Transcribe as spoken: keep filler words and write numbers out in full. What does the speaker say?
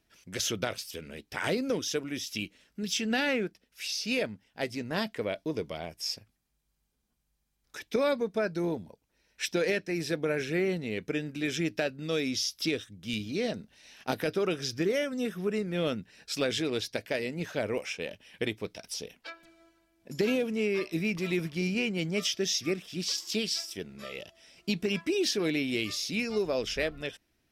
Государственную тайну соблюсти начинают всем одинаково улыбаться. Кто бы подумал, что это изображение принадлежит одной из тех гиен, о которых с древних времен сложилась такая нехорошая репутация. Древние видели в гиене нечто сверхъестественное и приписывали ей силу волшебных